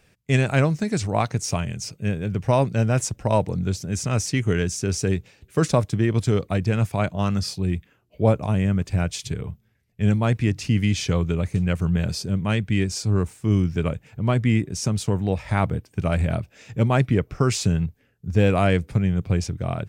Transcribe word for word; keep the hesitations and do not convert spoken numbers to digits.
And I don't think it's rocket science. And the problem, and that's the problem. There's, it's not a secret. It's just a, first off, to be able to identify honestly what I am attached to. And it might be a T V show that I can never miss. It might be a sort of food that I, it might be some sort of little habit that I have. It might be a person that I have put in the place of God.